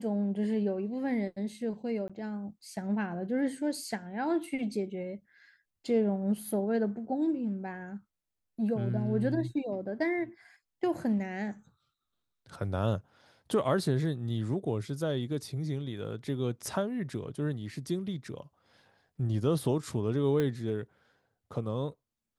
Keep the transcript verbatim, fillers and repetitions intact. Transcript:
种就是有一部分人是会有这样想法的，就是说想要去解决这种所谓的不公平吧，有的，我觉得嗯，是有的，但是就很难。很难。就而且是你如果是在一个情景里的这个参与者，就是你是经历者，你的所处的这个位置，可能。